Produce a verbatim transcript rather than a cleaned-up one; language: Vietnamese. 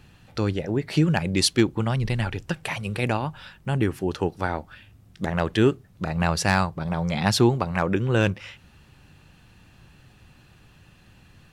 tôi giải quyết khiếu nại dispute của nó như thế nào, thì tất cả những cái đó nó đều phụ thuộc vào bạn nào trước, bạn nào sau, bạn nào ngã xuống, bạn nào đứng lên.